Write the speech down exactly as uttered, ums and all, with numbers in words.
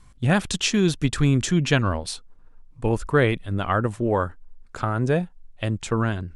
You have to choose between two generals, both great in the art of war, Conde and Turenne.